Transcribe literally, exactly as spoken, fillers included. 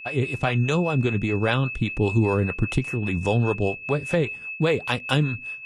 if I know I'm going to be around people who are in a particularly vulnerable way, way I, I'm